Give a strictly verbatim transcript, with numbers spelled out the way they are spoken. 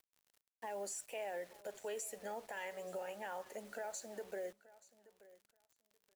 I was scared, but wasted no time in going out and crossing the bridge.